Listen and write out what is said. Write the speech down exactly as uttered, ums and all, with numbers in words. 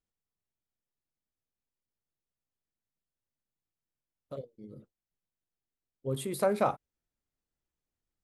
呃，我去三亚。